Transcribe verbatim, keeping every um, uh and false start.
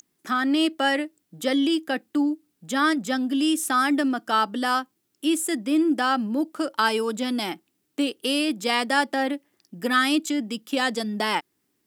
थाह्‌नें पर जल्लीकट्टू जां जंगली सांढ मकाबला इस दिन दा मुक्ख आयोजन ऐ ते एह् जैदातर ग्राएं च दिक्खेआ जंदा ऐ।